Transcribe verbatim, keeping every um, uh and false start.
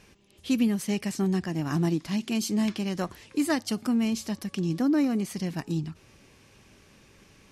日々の生活の中ではあまり体験しないけれど、いざ直面した時にどのようにすればいいのか。